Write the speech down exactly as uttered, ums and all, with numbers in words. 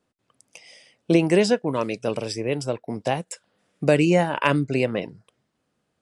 L'ingrés econòmic dels residents del comtat varia àmpliament.